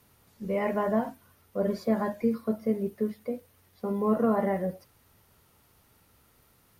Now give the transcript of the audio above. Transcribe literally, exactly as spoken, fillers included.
Beharbada, horrexegatik jotzen dituzte zomorro arrarotzat.